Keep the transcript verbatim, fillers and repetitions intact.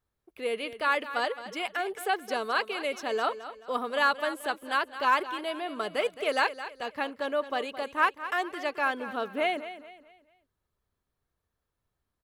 Credit card पर जे अंक सब जमा केने छलहुँ ओ हमरा अपन सपनाक कार किनयमे मदति केलक तखन कोनो परीकथाक अन्त जकाँ अनुभव भेल।